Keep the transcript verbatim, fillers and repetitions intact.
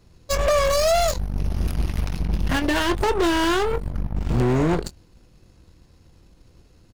Ada apa, Bang? Bu,